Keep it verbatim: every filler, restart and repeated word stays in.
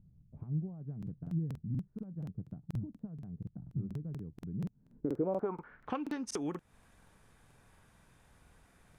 광고하지 않겠다, 예. 뉴스하지 않겠다, 스포츠하지 않겠다. 이 세 가지였거든요. 그만큼 컨텐츠 오르